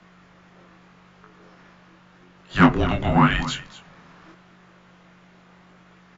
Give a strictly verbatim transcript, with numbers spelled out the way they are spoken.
Я буду говорить.